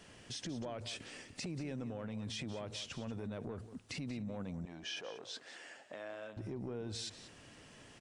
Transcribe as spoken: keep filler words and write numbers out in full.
to watch T V in the morning, and she watched one of the network T V morning news shows. And it was